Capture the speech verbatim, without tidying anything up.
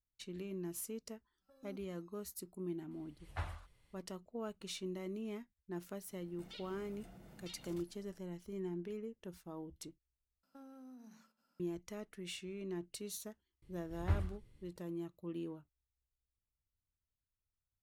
ishirini na sita hadi Agosti kumi na moja. Watakuwa wakishindania nafasi ya jukwaani katika michezo thelathini na mbili tofauti. mia tatu ishirini na tisa za dhahabu zitanyakuliwa.